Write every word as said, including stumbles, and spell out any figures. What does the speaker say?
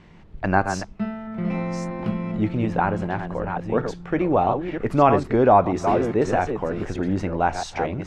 And that's, you can use that as an F chord. It works pretty well. It's not as good, obviously, as this F chord because we're using less strings.